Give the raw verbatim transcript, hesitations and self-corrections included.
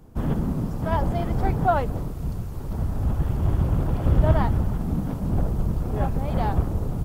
Start see the trig point. Done it? Yeah.